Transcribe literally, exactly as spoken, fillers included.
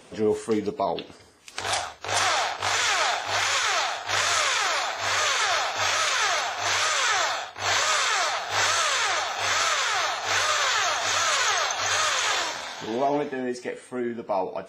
Drill through the bolt. So all I want to do is get through the bolt. I